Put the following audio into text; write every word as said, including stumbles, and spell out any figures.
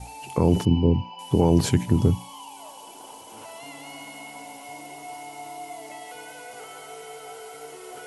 altından doğal şekilde.